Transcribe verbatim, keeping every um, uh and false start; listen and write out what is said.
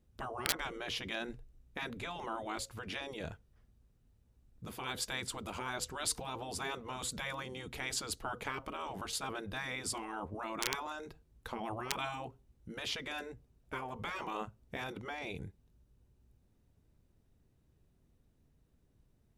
Moraga, Michigan, and Gilmer, West Virginia. The five states with the highest risk levels and most daily new cases per capita over seven days are Rhode Island, Colorado, Michigan, Alabama, and Maine.